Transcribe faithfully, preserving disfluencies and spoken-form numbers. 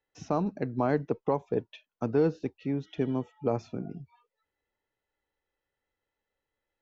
Some admired the prophet, others accused him of blasphemy.